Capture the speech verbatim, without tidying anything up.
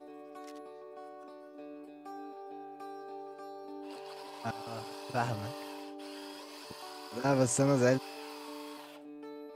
آه، فاهمك. لا بس انا زعلت